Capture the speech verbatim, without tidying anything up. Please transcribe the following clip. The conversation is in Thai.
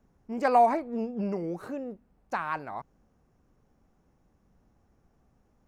มึงจะรอให้หนูขึ้นจานเหรอ